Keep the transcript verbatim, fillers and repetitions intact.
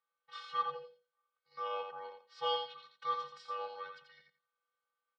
So, nah bro, something just doesn't sound right to me.